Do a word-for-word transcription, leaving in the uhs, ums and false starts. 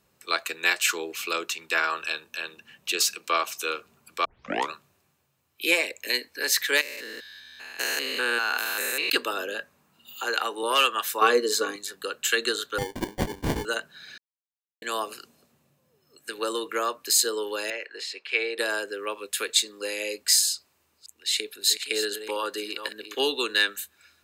like a natural floating down and, and just above the above the water. Yeah, that's correct. Uh, think about it. A, a lot of my fly designs have got triggers built. That, you know, I've, the willow grub, the silhouette, the cicada, the rubber twitching legs, the shape of the cicada's body, and the pogo nymph.